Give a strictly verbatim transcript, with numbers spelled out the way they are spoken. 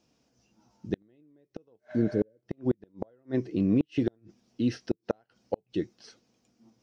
The main method of interacting with the environment in Michigan is to tag objects.